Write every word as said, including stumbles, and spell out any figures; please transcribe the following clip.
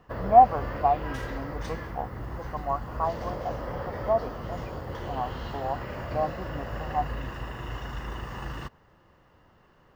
Never did I meet an individual who took a more kindly and sympathetic interest in our school than did Mister Huntington.